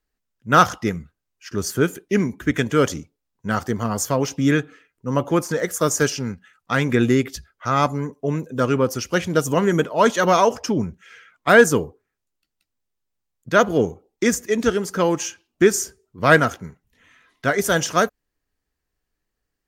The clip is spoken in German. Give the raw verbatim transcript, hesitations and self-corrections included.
nach dem Schlusspfiff im Quick and Dirty, nach dem H S V-Spiel, nochmal kurz eine Extra-Session eingelegt haben, um darüber zu sprechen. Das wollen wir mit euch aber auch tun. Also, Dabro ist Interimscoach bis Weihnachten. Da ist ein Schreib